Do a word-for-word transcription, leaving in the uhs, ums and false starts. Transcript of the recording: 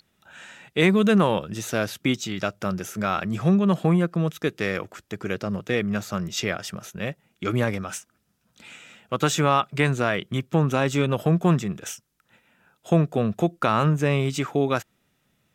英語での実際はスピーチだったんですが、日本語の翻訳もつけて送ってくれたので、皆さんにシェアしますね。読み上げます。私は現在日本在住の香港人です。香港国家安全維持法が